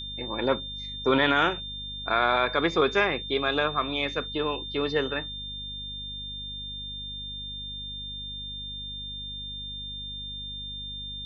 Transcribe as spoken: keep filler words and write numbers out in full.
मतलब तूने ना आ, कभी सोचा है कि मतलब हम ये सब क्यों क्यों झेल रहे हैं?